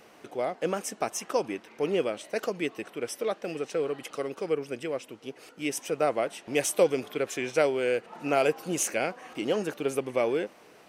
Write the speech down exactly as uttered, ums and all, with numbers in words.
emancypacji kobiet, ponieważ te kobiety, które sto lat temu zaczęły robić koronkowe różne dzieła sztuki i je sprzedawać miastowym, które przyjeżdżały na letniska, pieniądze, które zdobywały,